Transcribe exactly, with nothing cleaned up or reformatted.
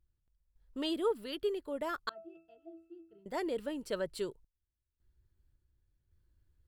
మీరు వీటిని కూడా అదే ఎల్ఎల్సి క్రింద నిర్వహించవచ్చు.